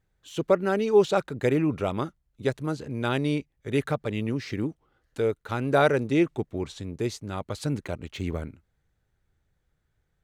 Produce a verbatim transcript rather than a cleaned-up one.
Super نانی اوس اکھ گھریلو ڈرامہ یتھ منٛز نانی ریکھا پنٛنیو شُرٮ۪و تہٕ خانٛدار رٔنٛدھیٖر کٔپوٗر سٕنٛدِ دٔسۍ ناپسنٛد کرنہٕ چھےٚ یِوان۔